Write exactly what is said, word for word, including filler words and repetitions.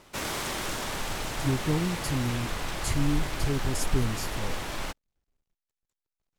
You're going to need two tablespoons full.